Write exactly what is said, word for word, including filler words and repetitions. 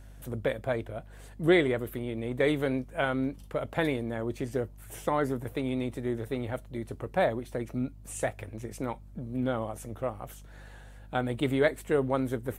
for the bit of paper, really everything you need. They even um, put a penny in there, which is the size of the thing you need to do, the thing you have to do to prepare, which takes m seconds. It's not no arts and crafts. And they give you extra ones of the